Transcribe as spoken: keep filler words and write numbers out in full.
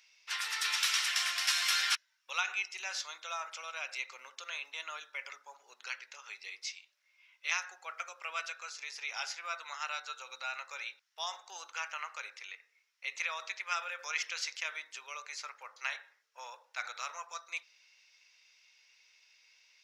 बलांगीर जिला सईंतला अंचल आज एक नूतन इंडियन ऑयल पेट्रोल पंप उद्घाटित हो जाइछि। एहाकु कटक प्रवाचक श्री श्री आशीर्वाद महाराज योगदान करी पंप को उद्घाटन करथिले। एथिरे अतिथि भाव में वरिष्ठ शिक्षाविद जुगल किशोर पट्टनायक और तांको धर्मपत्नी